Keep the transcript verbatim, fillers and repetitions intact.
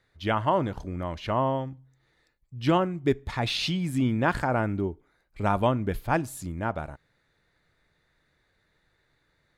جهان خوناشام، جان به پشیزی نخرند و روان به فلسی نبرند.